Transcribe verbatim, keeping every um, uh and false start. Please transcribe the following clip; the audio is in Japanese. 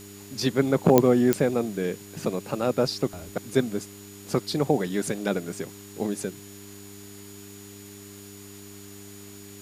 自分の行動優先なんで、その棚出しとか全部そっちの方が優先になるんですよ、お店。